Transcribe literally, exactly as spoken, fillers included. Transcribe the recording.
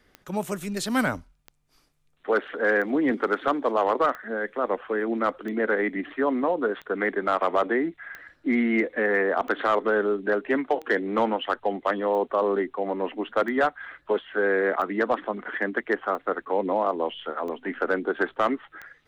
¿Cómo fue el fin de semana? Pues eh, muy interesante, la verdad. Eh, claro, fue una primera edición, ¿no?, de este Made in Araba Day, y eh, a pesar del, del tiempo que no nos acompañó tal y como nos gustaría, pues eh, había bastante gente que se acercó, ¿no?, a los a los diferentes stands